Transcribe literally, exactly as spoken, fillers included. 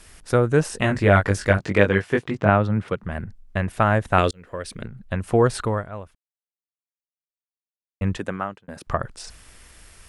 So this Antiochus got together fifty thousand footmen, and five thousand horsemen, and fourscore elephants into the mountainous parts.